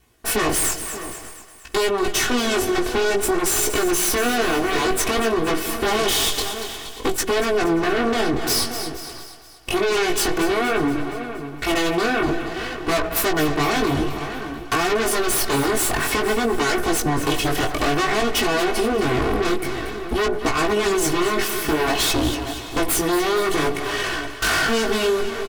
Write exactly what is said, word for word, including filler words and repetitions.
in the trees and the plants and the, and the soil, right? It's getting refreshed. It's getting a moment in order to bloom. And I knew, well, for my body, I was in a space after giving birth, as most, if you've ever had a child, you know, like, your body is very fleshy. It's very, like, curvy,